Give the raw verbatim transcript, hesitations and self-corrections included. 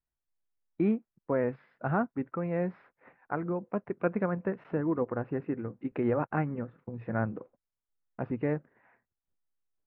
Y pues, ajá, Bitcoin es algo prácti- prácticamente seguro, por así decirlo, y que lleva años funcionando. Así que